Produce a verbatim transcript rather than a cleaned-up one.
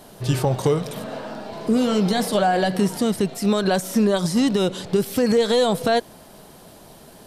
Kiff en creux. Oui, on est bien sur la, la question effectivement de la synergie, de, de fédérer en fait.